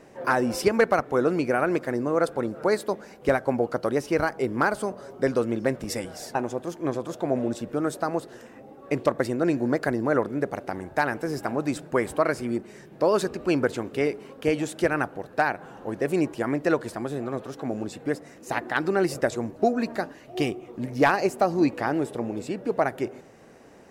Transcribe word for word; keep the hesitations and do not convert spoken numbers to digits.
a diciembre para poderlos migrar al mecanismo de obras por impuesto, que la convocatoria cierra en marzo del dos mil veintiséis. A nosotros, nosotros como municipio no estamos entorpeciendo ningún mecanismo del orden departamental, antes estamos dispuestos a recibir todo ese tipo de inversión que, que ellos quieran aportar. Hoy definitivamente lo que estamos haciendo nosotros como municipio es sacando una licitación pública que ya está adjudicada en nuestro municipio para que